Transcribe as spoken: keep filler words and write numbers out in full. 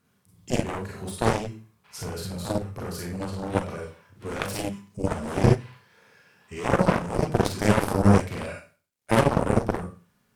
Y creo que justo ahí se ve si no son, pero si no son la red, pues así una mujer. Y era una mujer, pero sí tiene forma de que era una mujer, pero